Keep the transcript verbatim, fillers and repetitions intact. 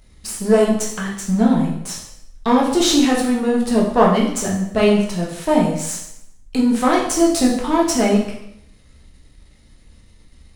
Late at night, after she has removed her bonnet and bathed her face, invite her to partake